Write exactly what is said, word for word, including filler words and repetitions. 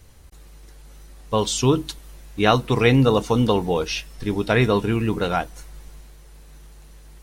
Pel sud hi ha el torrent de la Font del Boix, tributari del riu Llobregat.